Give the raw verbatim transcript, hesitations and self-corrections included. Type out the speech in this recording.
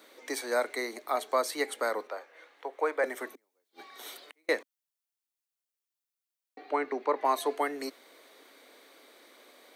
तीस हज़ार के आसपास ही एक्सपायर होता है, तो कोई बेनिफिट नहीं होगा इसमें, ठीक है। पॉइंट ऊपर पाँच सौ पॉइंट नीचे